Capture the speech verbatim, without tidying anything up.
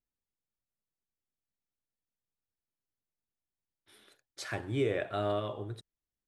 产业，呃，我们。